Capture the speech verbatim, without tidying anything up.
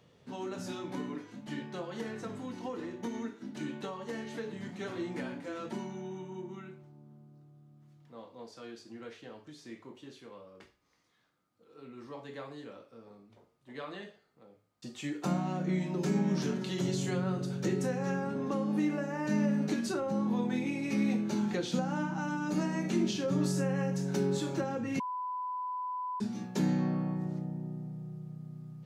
Trop la semoule, tutoriel ça me fout trop les boules. Tutoriel je fais du curling à Kaboul. Non, non sérieux c'est nul à chier, en plus c'est copié sur euh, le joueur des garnis là, euh, du Garnier ouais. Si tu as une rougeur qui suinte et tellement vilaine que t'en vomis, cache-la avec une chaussette sur ta bille.